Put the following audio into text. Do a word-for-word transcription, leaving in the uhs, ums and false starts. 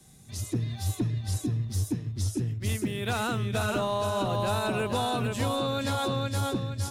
میمیرم برادر با جونم